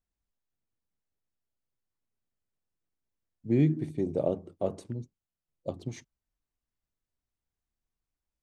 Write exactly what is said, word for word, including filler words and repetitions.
Büyük bir fildi. Alt- altmış altmış